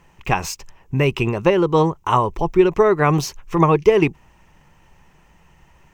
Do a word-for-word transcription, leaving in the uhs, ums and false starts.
podcast, making available our popular programs from our daily